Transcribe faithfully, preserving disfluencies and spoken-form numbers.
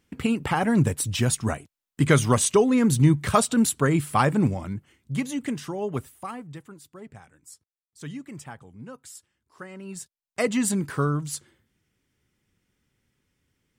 paint pattern that's just right. Because Rust-Oleum's new Custom Spray five in one gives you control with five different spray patterns. So you can tackle nooks, crannies, edges, and curves